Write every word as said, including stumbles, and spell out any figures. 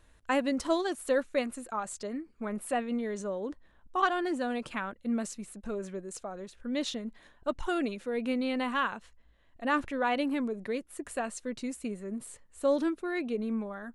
I have been told that Sir Francis Austen, when seven years old, bought on his own account, it must be supposed with his father's permission, a pony for a guinea and a half, and after riding him with great success for two seasons, sold him for a guinea more,